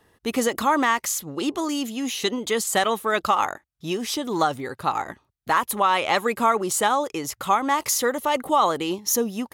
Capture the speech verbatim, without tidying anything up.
Because at CarMax, we believe you shouldn't just settle for a car. You should love your car. That's why every car we sell is CarMax certified quality, so you